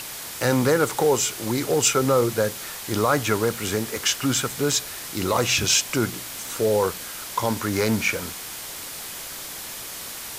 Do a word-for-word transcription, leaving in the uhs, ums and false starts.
And then, of course, we also know that Elijah represents exclusiveness. Elisha stood for comprehension.